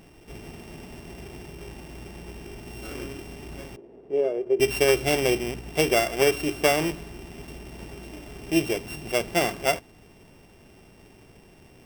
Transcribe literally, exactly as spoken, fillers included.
Yeah, the Dictionary's handmaiden, Hagar. Where's she from? Egypt. That's not, huh?